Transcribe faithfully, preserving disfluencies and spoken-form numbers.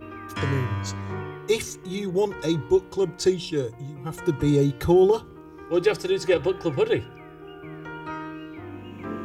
the moons. If you want a book club t-shirt, you have to be a caller. What do you have to do to get a book club hoodie?